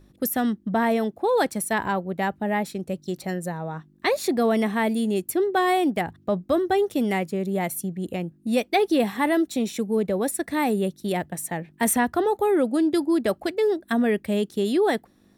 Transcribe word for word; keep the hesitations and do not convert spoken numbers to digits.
kusan bayan kowace sa'a guda farashin take canzawa. An shiga wani hali ne tun bayan da Babban Bankin Najeriya C B N ya ɗage haramcin shigo da wasu kayayyaki a ƙasar a sakamakon rugundugu da kuɗin Amurka yake yi wa